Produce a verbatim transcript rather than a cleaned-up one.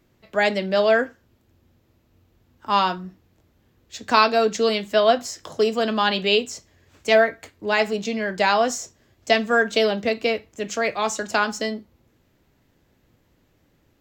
Brandon Miller. Um, Chicago, Julian Phillips. Cleveland, Amani Bates. Derek Lively Junior of Dallas. Denver, Jalen Pickett. Detroit, Austin Thompson.